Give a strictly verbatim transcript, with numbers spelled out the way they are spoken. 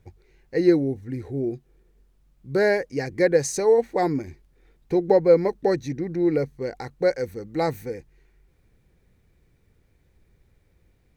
eye wòʋli ho be yeage ɖe sewɔƒea me togbɔ be mekpɔ dziɖuɖu le ƒe akpe eve blaeve.